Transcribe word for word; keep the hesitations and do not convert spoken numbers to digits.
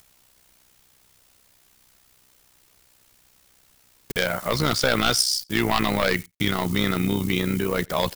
Yeah, I was gonna say, unless you want to, like, you know, be in a movie and do like the ultimate